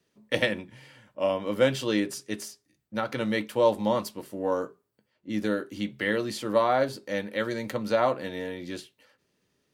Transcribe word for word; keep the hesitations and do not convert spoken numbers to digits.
And um, eventually it's it's not going to make twelve months before either he barely survives and everything comes out and then he just